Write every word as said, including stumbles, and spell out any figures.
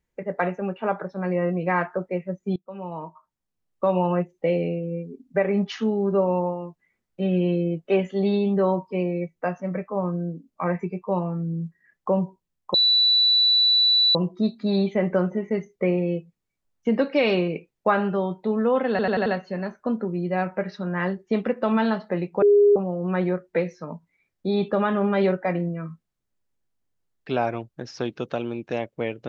que se parece mucho a la personalidad de mi gato, que es así como, como este berrinchudo, eh, que es lindo, que está siempre con, ahora sí que con, con, con kikis. Entonces, este, siento que cuando tú lo rela- relacionas con tu vida personal, siempre toman las películas como un mayor peso y toman un mayor cariño. Claro, estoy totalmente de acuerdo.